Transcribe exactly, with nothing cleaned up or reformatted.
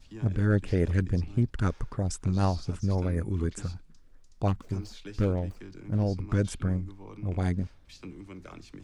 A barricade had been heaped up across the mouth of Novaya Ulica. Boxes, barrels, an old bed spring, a wagon.